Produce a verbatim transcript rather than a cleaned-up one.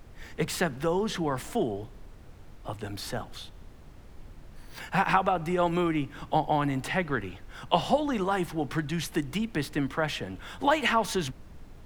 except those who are full of themselves. How about D L Moody on integrity? A holy life will produce the deepest impression. Lighthouses